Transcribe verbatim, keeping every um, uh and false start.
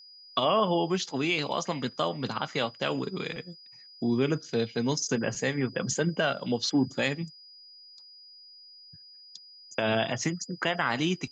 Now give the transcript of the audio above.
اه هو مش طبيعي، هو اصلا بيتطور بالعافيه وبتاع و- و- وغلط في, في نص الاسامي وبتاع، بس انت مبسوط فاهم. فاسينسيو كان عليه